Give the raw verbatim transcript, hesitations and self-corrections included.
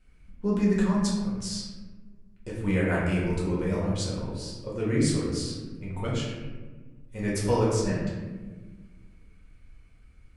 will be the consequence if we are not able to avail ourselves of the resource in question in its full extent.